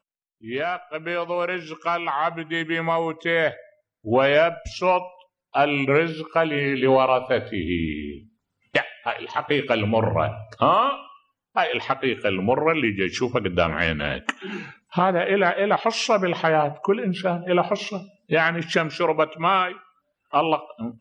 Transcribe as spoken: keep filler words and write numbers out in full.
يقبض رزق العبد بموته ويبسط الرزق لورثته. هاي الحقيقة المرة، ها هاي الحقيقة المرة اللي جاي تشوفها قدام عينك. هذا إلى إلى حصة بالحياة، كل إنسان إلى حصة. يعني الشمس شربت ماء، الله